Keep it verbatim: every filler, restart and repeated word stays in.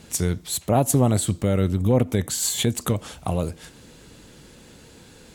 spracované super, Gore-Tex, všetko, ale